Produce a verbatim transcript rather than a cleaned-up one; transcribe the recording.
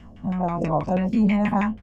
เราจะบอกเจ้าหน้าที่ให้นะคะ